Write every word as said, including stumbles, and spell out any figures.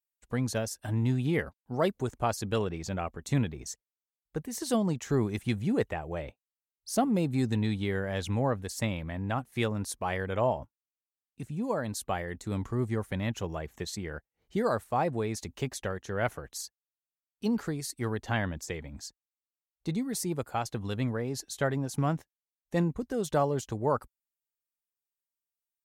which brings us a new year, ripe with possibilities and opportunities. But this is only true if you view it that way. Some may view the new year as more of the same and not feel inspired at all. If you are inspired to improve your financial life this year, here are five ways to kickstart your efforts. Increase your retirement savings. Did you receive a cost of living raise starting this month? Then put those dollars to work